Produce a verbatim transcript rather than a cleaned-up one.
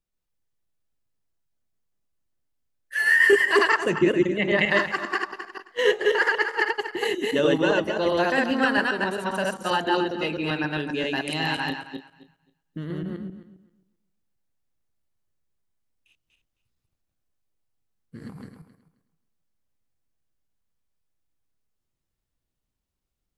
Segitunya ya. Jauh banget. Kalau kakak gimana tuh masa-masa setelah dulu tuh kayak gimana kegiatannya? Hmm. Hmm.